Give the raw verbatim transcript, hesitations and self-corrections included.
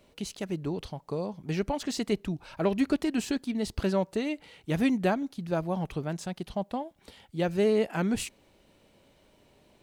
Qu'est-ce qu'il y avait d'autre encore? Mais je pense que c'était tout. Alors du côté de ceux qui venaient se présenter, il y avait une dame qui devait avoir entre vingt-cinq et trente ans. Il y avait un monsieur